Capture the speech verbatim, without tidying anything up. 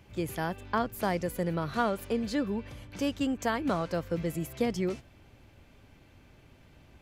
के साथ outside a cinema house in Juhu, taking time out of her busy schedule